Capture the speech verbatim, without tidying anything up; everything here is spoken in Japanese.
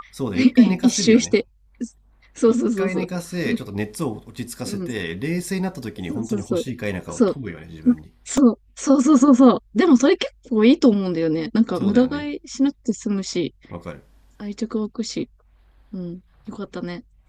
そうだよ。一回寝かせるよね。一周して。そう一回そうそうそう。寝かせ、ちょっと熱を落ち着かせうん。て、冷静になった時に本当に欲そうそうそう。しいか否かをそう。問うよね、自分に。そう。そうそうそうそう。でもそれ結構いいと思うんだよね。なんか無駄そうだよね。買いしなくて済むし、わかる。愛着湧くし。うん。よかったね。